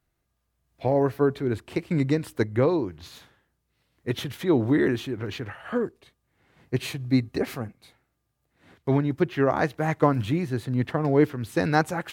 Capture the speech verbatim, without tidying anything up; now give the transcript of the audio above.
Paul referred to it as kicking against the goads. It should feel weird. It should, it should hurt. It should be different. But when you put your eyes back on Jesus and you turn away from sin, that's actually